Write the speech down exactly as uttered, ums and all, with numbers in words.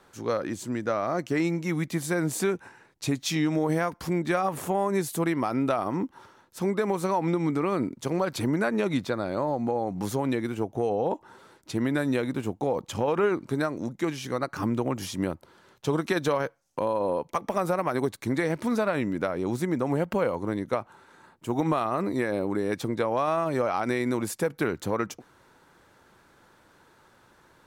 수가 있습니다. 개인기, 위티 센스, 재치, 유머, 해학, 풍자, 퍼니 스토리, 만담. 성대모사가 없는 분들은 정말 재미난 이야기 있잖아요. 뭐 무서운 얘기도 좋고 재미난 이야기도 좋고 저를 그냥 웃겨주시거나 감동을 주시면 저 그렇게 저 어, 빡빡한 사람 아니고 굉장히 해픈 사람입니다. 예, 웃음이 너무 해퍼요. 그러니까 조금만 예, 우리 애청자와 여 안에 있는 우리 스태프들 저를 좀